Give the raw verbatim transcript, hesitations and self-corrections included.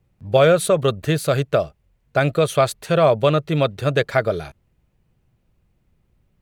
ବୟସ ବୃଦ୍ଧି ସହିତ, ତାଙ୍କ ସ୍ୱାସ୍ଥ୍ୟର ଅବନତି ମଧ୍ୟ ଦେଖାଗଲା ।